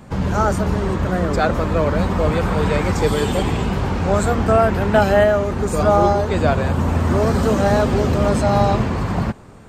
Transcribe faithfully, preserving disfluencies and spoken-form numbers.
हाँ सब में इतना ही चार पंद्रह हो रहे हैं तो अभी हम हो जाएंगे छः बजे तक। मौसम थोड़ा ठंडा है और दूसरा तो के जा रहे हैं रोड जो है वो थोड़ा सा